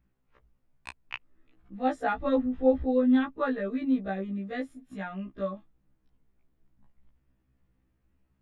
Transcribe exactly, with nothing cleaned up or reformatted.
Vɔsa ƒe ʋuƒoƒo nyakpɔ le Winneba University ŋutɔ.